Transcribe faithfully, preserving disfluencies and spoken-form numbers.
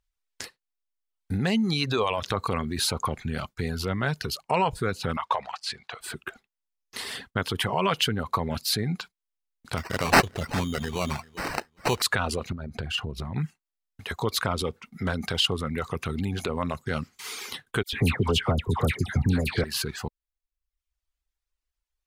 Mennyi idő alatt akarom visszakapni a pénzemet, ez alapvetően a kamatszinttől függ. Mert hogyha alacsony a kamatszint, tehát erre azt szokták mondani, van a kockázatmentes hozam. Ugye kockázatmentes hozam gyakorlatilag nincs, de vannak olyan kötvények, hogy mindenki vissza fog.